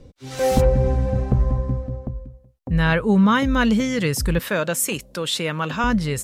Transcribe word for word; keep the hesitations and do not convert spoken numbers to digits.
När Omay Malhiri skulle föda sitt och Shemal Hajis